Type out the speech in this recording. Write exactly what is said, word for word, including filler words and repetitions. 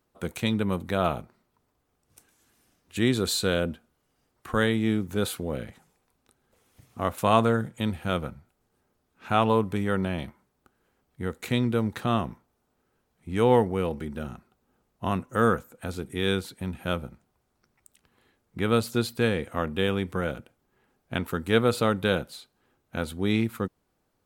the kingdom of God. Jesus said, "Pray you this way. Our Father in heaven, hallowed be your name. Your kingdom come. Your will be done, on earth as it is in heaven. Give us this day our daily bread, and forgive us our debts, as we forgive